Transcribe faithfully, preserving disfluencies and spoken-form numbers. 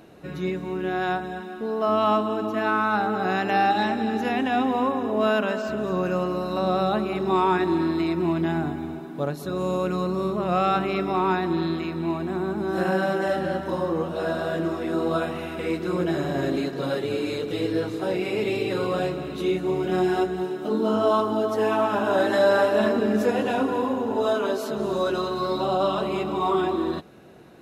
يجيبنا الله تعالى أنزله ورسول الله معلمنا ورسول الله معلمنا هذا القرآن يوحدنا لطريق الخير يوجهنا الله تعالى أنزله ورسول الله معلمنا